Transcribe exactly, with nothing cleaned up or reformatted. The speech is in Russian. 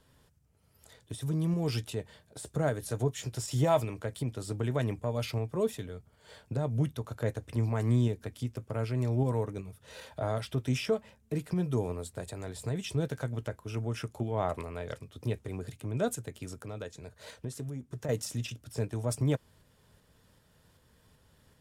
То есть вы не можете справиться, в общем-то, с явным каким-то заболеванием по вашему профилю, да, будь то какая-то пневмония, какие-то поражения лор-органов, а, что-то еще, рекомендовано сдать анализ на ВИЧ, но это как бы так уже больше кулуарно, наверное. Тут нет прямых рекомендаций таких законодательных, но если вы пытаетесь лечить пациента, и у вас не